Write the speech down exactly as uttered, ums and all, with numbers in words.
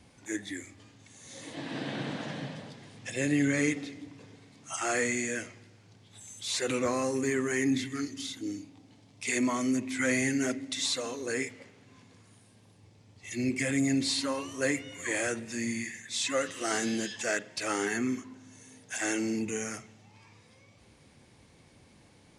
Did you? At any rate, I uh, settled all the arrangements and came on the train up to Salt Lake. In getting in Salt Lake, we had the short line at that time, and uh,